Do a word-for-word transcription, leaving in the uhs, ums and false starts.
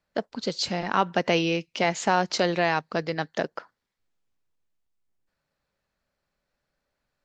सब कुछ अच्छा है। आप बताइए कैसा चल रहा है आपका दिन अब तक।